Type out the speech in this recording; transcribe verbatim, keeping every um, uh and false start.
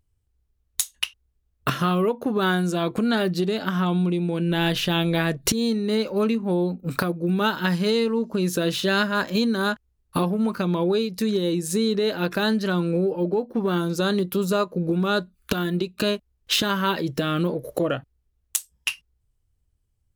ahabw'okubanza kunaagire aha murimo nashanga hatiine oriho nkaguma aheeru kuhisa shaaha ina aho mukama waitu yaizire akangira ngu ogw'okubanza nituza kuguma tutandike shaaha itaano okukora.